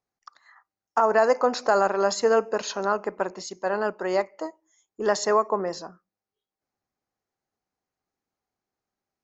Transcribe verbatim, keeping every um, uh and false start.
Haurà de constar la relació del personal que participarà en el projecte i la seua comesa.